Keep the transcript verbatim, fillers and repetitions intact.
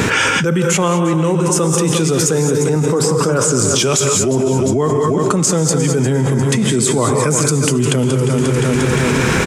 Debbie Tron, we know that some teachers are saying that in-person classes just won't work. What concerns have you been hearing from teachers who are hesitant to return to